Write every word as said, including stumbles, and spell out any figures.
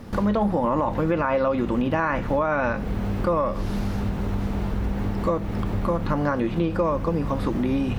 ก็ไม่ต้องห่วงแล้วหรอกไม่เป็นไรเราอยู่ตรงนี้ได้เพราะว่าก็ก็ก็ทำงานอยู่ที่นี่ก็ก็มีความสุขดี